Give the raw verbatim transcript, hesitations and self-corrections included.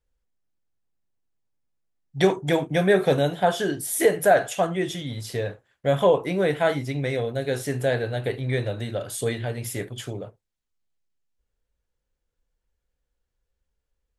有有有没有可能他是现在穿越去以前，然后因为他已经没有那个现在的那个音乐能力了，所以他已经写不出了。